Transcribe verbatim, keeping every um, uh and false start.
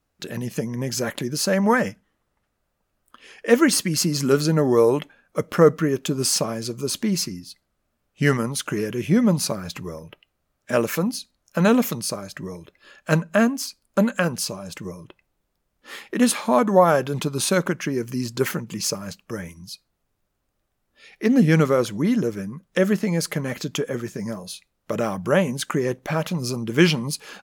anything in exactly the same way. Every species lives in a world appropriate to the size of the species. Humans create a human-sized world. Elephants, an elephant-sized world. And ants, an ant-sized world. It is hardwired into the circuitry of these differently sized brains. In the universe we live in, everything is connected to everything else, but our brains create patterns and divisions